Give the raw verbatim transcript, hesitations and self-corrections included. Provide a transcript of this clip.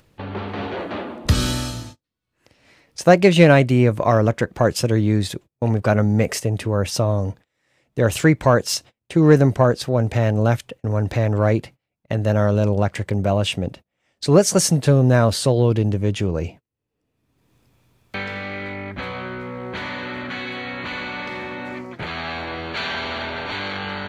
So that gives you an idea of our electric parts that are used when we've got them mixed into our song. There are three parts, two rhythm parts, one pan left and one pan right, and then our little electric embellishment. So let's listen to them now soloed individually.